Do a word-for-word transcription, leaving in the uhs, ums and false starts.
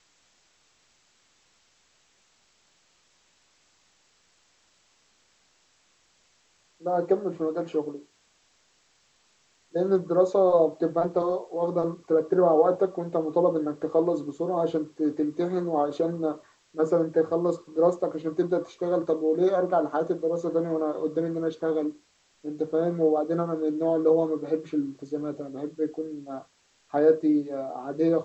لا، أكمل في مجال شغلي. لأن الدراسة بتبقى أنت واخدة تلات أرباع وقتك، وأنت مطالب إنك تخلص بسرعة عشان ت- تمتحن، وعشان مثلا تخلص دراستك عشان تبدأ تشتغل. طب وليه أرجع لحياة الدراسة تاني وأنا قدامي إن أنا أشتغل؟ أنت فاهم؟ وبعدين أنا من النوع اللي هو ما بحبش الالتزامات، أنا بحب يكون حياتي عادية